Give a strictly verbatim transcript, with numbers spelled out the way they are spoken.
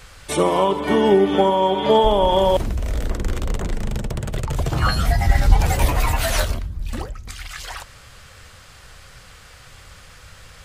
Satu mama.